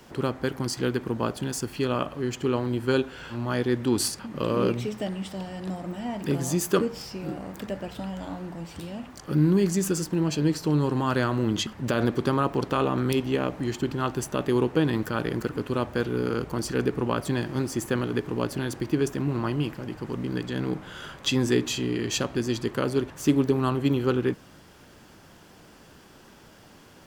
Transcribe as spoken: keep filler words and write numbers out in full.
Tura per consilier de probațiune să fie la, eu știu, la un nivel mai redus. Există niște norme? Adică există, câți, câte persoane la un consilier? Nu există, să spunem așa, nu există o normare a muncii, dar ne putem raporta la media, eu știu, din alte state europene în care încărcătura per consilier de probațiune în sistemele de probațiune respective este mult mai mică, adică vorbim de genul cincizeci șaptezeci de cazuri, sigur de un anumit nivel